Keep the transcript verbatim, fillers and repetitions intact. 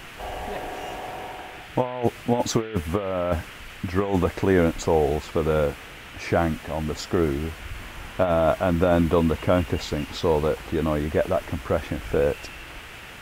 Well, once we've uh, drilled the clearance holes for the shank on the screw uh, and then done the countersink so that you know you get that compression fit,